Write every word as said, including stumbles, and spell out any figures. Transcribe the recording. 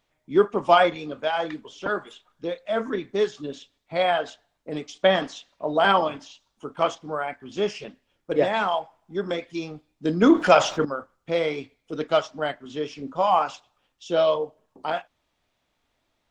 you're providing a valuable service. That every business has an expense allowance for customer acquisition, but yeah. now you're making the new customer pay for the customer acquisition cost. So I,